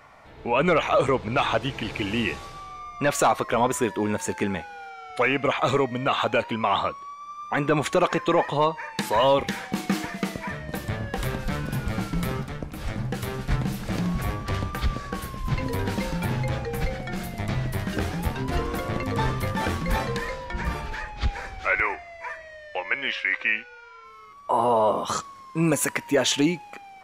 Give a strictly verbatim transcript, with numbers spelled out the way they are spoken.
وانا رح اهرب منها حديك الكليه. نفسها على فكره ما بصير تقول نفس الكلمه. طيب رح اهرب منها حداك المعهد. عند مفترق طرقها صار. الو طمني شريكي. اخ انمسكت يا شريك.